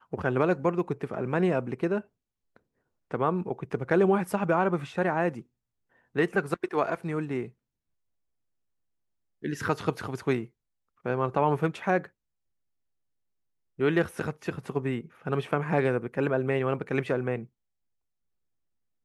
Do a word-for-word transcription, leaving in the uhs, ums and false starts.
وخلي بالك برضو كنت في المانيا قبل كده، تمام، وكنت بكلم واحد صاحبي عربي في الشارع عادي، لقيت لك ظابط يوقفني يقول لي ايه، يقول لي سخط خبز خبز خوي. فاهم؟ انا طبعا ما فهمتش حاجه. يقول لي اخس خط خط بيه، فانا مش فاهم حاجه، ده بيتكلم الماني وانا ما بتكلمش الماني.